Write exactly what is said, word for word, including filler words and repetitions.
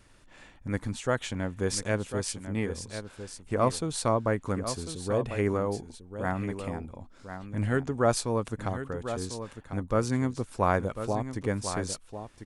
In the construction of this edifice of needles, he also saw by glimpses a red halo round the candle, and heard the rustle of the cockroaches, and the buzzing of the fly that flopped against his